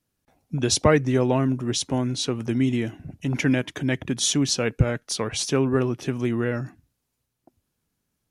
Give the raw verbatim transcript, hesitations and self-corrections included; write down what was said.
Despite the alarmed response of the media, Internet-connected suicide pacts are still relatively rare.